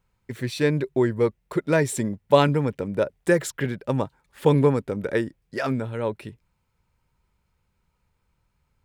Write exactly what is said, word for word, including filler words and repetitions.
Efficient ꯑꯣꯏꯕ ꯈꯨꯠꯂꯥꯏꯁꯤꯡ ꯄꯥꯟꯕ ꯃꯇꯝꯗ ꯇꯦꯛꯁ ꯀ꯭ꯔꯦꯗꯤꯠ ꯑꯃ ꯐꯪꯕ ꯃꯇꯝꯗ ꯑꯩ ꯌꯥꯝꯅ ꯍꯔꯥꯎꯈꯤ꯫